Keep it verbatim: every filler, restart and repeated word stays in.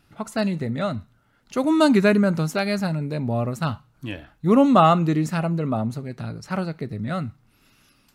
확산이 되면 조금만 기다리면 더 싸게 사는데 뭐하러 사? 예. 이런 마음들이 사람들 마음속에 다 사로잡게 되면